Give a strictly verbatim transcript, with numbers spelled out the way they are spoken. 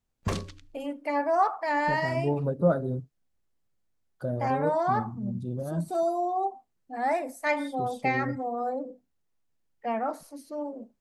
Thì cà rốt Một phải đây, mua mấy loại gì? Cà cà rốt rốt, này, làm gì su nữa? su, đấy, xanh Su rồi, su. cam rồi, cà rốt su su.